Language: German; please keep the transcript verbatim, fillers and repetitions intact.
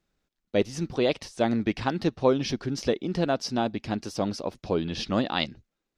Bei diesem Projekt sangen bekannte polnische Künstler international bekannte Songs auf Polnisch neu ein.